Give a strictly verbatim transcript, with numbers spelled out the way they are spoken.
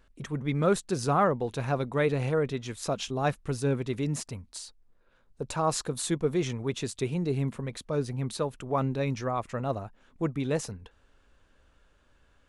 it would be most desirable to have a greater heritage of such life-preservative instincts. The task of supervision, which is to hinder him from exposing himself to one danger after another, would be lessened.